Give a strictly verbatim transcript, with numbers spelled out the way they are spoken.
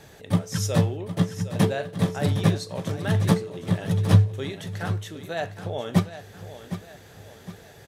in my soul, and that I use automatically. And for you to come to that point,